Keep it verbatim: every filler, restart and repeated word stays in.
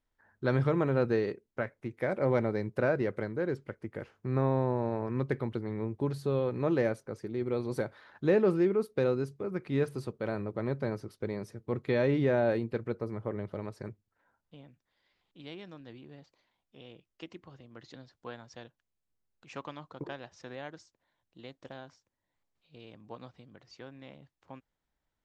La mejor manera de practicar, o bueno, de entrar y aprender es practicar. No, no te compres ningún curso, no leas casi libros, o sea, lee los libros, pero después de que ya estés operando, cuando ya tengas experiencia, porque ahí ya interpretas mejor la información. Bien. Y de ahí en donde vives, eh, ¿qué tipos de inversiones se pueden hacer? Yo conozco acá las C D Rs, letras, eh, bonos de inversiones, fondos.